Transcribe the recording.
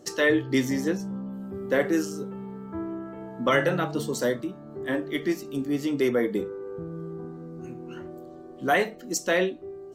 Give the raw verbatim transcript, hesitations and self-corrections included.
lifestyle diseases that is burden of the society, and it is increasing day by day. Lifestyle